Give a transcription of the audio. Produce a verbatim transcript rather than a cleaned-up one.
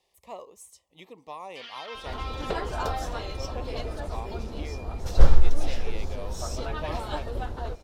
coast. You can buy them. I was actually in San Diego.